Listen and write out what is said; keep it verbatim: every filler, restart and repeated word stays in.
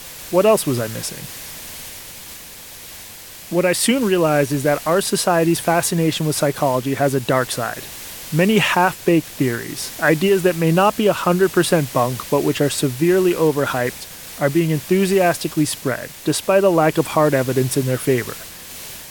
What else was I missing? What I soon realized is that our society's fascination with psychology has a dark side. Many half-baked theories, ideas that may not be one hundred percent bunk but which are severely overhyped, are being enthusiastically spread, despite a lack of hard evidence in their favor.